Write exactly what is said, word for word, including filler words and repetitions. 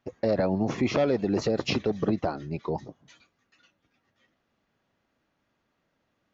Era un ufficiale dell'esercito britannico.